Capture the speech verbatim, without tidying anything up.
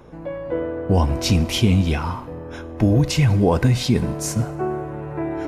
望尽天涯，不见我的影子，